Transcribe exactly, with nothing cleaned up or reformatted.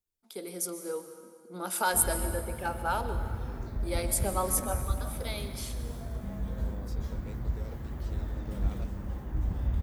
que ele resolveu, uma fase da vida, ter cavalo, e aí os cavalos ficavam lá na frente.